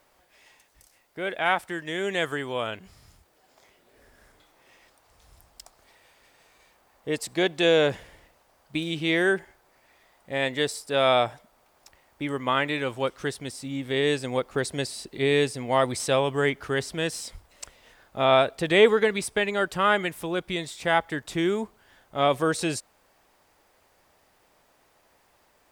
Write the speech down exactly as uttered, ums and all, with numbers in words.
Good afternoon, everyone. It's good to be here and just uh, be reminded of what Christmas Eve is and what Christmas is and why we celebrate Christmas. Uh, today we're going to be spending our time in Philippians chapter two, uh, verses